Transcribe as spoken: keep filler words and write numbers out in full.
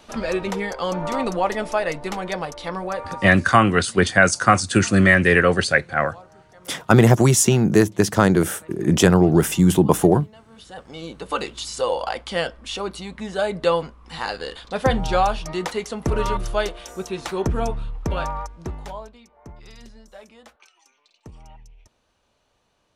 I'm editing here. Um, during the water gun fight, I didn't want to get my camera wet. And Congress, which has constitutionally mandated oversight power. I mean, have we seen this this kind of general refusal before? Never sent me the footage, so I can't show it to you because I don't have it. My friend Josh did take some footage of the fight with his GoPro, but the quality isn't that good.